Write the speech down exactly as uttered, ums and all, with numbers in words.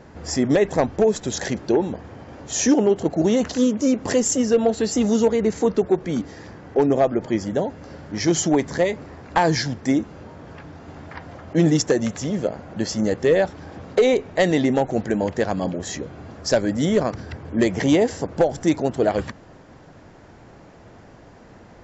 c'est mettre un post-scriptum sur notre courrier qui dit précisément ceci. Vous aurez des photocopies. Honorable Président, je souhaiterais ajouter une liste additive de signataires et un élément complémentaire à ma motion. Ça veut dire les griefs portés contre la République.